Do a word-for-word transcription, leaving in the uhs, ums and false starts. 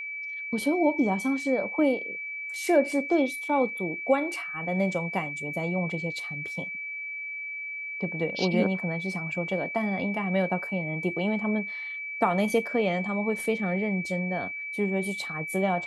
我觉得我比较像是会设置对照组观察的那种感觉，在用这些产品。对不对？我觉得你可能是想说这个，但应该还没有到科研的地步，因为他们搞那些科研，他们会非常认真的，就是说去查资料。